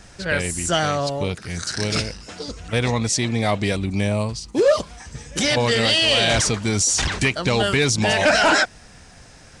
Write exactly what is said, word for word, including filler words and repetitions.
It's going to be so... Facebook and Twitter. Later on this evening, I'll be at Lunel's. Ordering a glass of this Dicto Bismol.